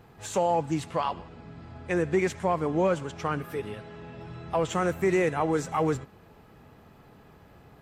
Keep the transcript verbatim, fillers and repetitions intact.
solve these problems. And the biggest problem it was was trying to fit in. I was trying to fit in. I was I was